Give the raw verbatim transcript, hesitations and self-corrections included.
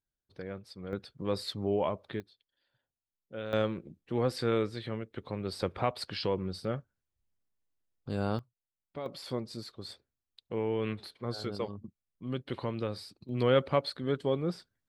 der ganzen Welt, was wo abgeht. Ähm, du hast ja sicher mitbekommen, dass der Papst gestorben ist, ne? Ja, Papst Franziskus. Und hast ja, du jetzt auch genau. mitbekommen, dass ein neuer Papst gewählt worden ist?